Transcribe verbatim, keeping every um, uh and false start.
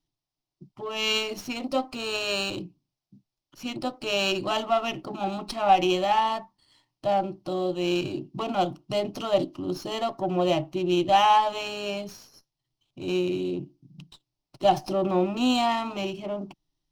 Pues siento que siento que igual va a haber como mucha variedad, tanto de, bueno, dentro del crucero como de actividades, eh, gastronomía, me dijeron